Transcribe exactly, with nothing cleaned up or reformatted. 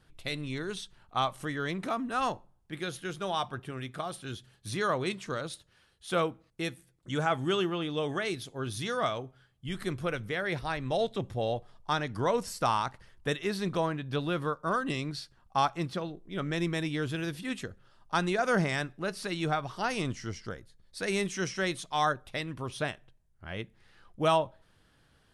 ten years uh, for your income? No, because there's no opportunity cost. There's zero interest. So if you have really, really low rates or zero, you can put a very high multiple on a growth stock that isn't going to deliver earnings uh, until, you know, many, many years into the future. On the other hand, let's say you have high interest rates. Say interest rates are ten percent, right? Well,